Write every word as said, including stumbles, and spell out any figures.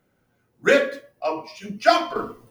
Ripped a jumper.